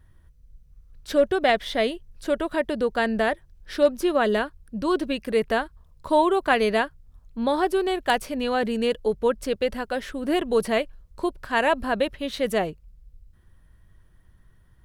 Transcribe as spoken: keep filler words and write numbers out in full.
ছোট ব্যবসায়ী, ছোটখাটো দোকানদার, সবজিওয়ালা, দুধ বিক্রেতা, ক্ষৌরকারেরা মহাজনের কাছে নেওয়া ঋণের ওপর চেপে থাকা সুদের বোঝায় খুব খারাপভাবে ফেঁসে যায়।